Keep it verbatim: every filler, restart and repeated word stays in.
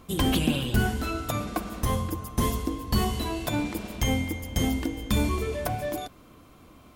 E-game.